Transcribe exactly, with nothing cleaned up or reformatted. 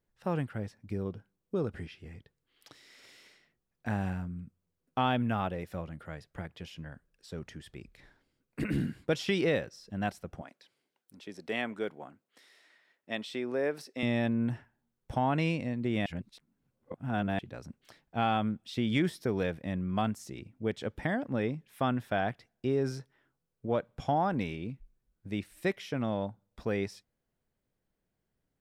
Feldenkrais Guild will appreciate. Um, I'm not a Feldenkrais practitioner, so to speak. But she is, and that's the point. And she's a damn good one. And she lives in Pawnee, Indiana. Uh, no, she doesn't. Um, she used to live in Muncie, which apparently, fun fact, is what Pawnee, the fictional place